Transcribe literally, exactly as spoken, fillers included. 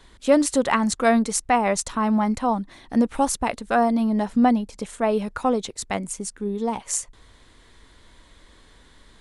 She understood Anne's growing despair as time went on, and the prospect of earning enough money to defray her college expenses grew less.